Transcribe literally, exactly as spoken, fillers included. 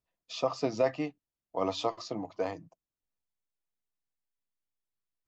الشخص الذكي ولا الشخص المجتهد؟